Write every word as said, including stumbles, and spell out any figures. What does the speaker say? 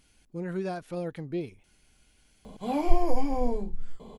Wonder who that feller can be. Oh!